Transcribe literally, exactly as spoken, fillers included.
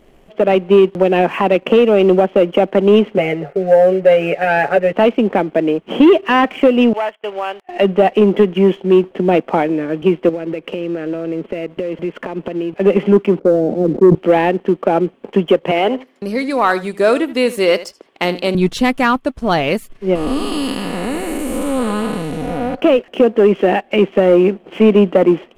that I did when I had a catering was a Japanese man who owned a uh, advertising company. He actually was the one that introduced me to my partner. He's the one that came along and said, there is this company that is looking for a good brand to come to Japan. And here you are, you go to visit and, and you check out the place. Yeah. Okay, Kyoto is a, is a city that is